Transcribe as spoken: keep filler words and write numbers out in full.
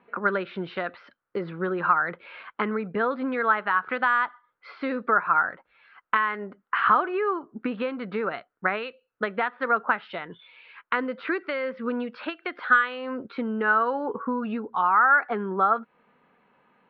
relationships is really hard. And rebuilding your life after that, super hard. And how do you begin to do it, right? Like, that's the real question. And the truth is, when you take the time to know who you are and love